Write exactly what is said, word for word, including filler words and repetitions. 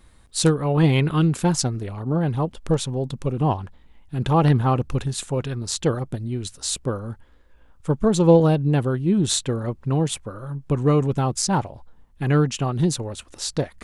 Sir Owain unfastened the armor and helped Percival to put it on, and taught him how to put his foot in the stirrup and use the spur. For Percival had never used stirrup nor spur, but rode without saddle, and urged on his horse with a stick.